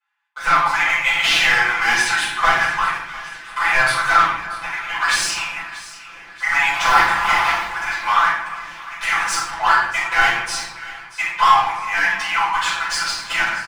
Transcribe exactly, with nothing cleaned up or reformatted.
without claiming any share in the minister's private life, perhaps without having ever seen him, remaining in direct communion with his mind, giving support and guidance in following the ideal which links us together.